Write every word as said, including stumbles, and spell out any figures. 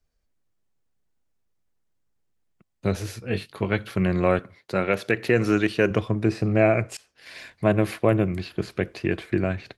Das ist echt korrekt von den Leuten. Da respektieren sie dich ja doch ein bisschen mehr, als meine Freundin mich respektiert, vielleicht.